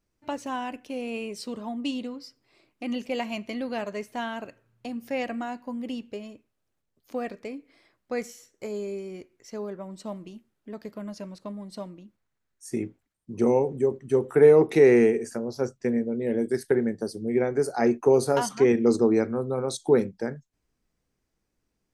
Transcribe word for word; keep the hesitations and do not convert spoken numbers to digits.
Pasar que surja un virus en el que la gente en lugar de estar enferma con gripe fuerte, pues eh, se vuelva un zombie, lo que conocemos como un zombie. Sí, yo, yo, yo creo que estamos as- teniendo niveles de experimentación muy grandes. Hay cosas Ajá, que los gobiernos no nos cuentan